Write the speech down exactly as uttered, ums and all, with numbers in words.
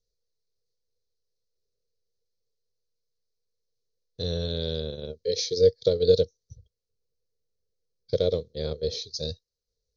Ee, beş yüze kırabilirim. Kırarım ya beş yüze.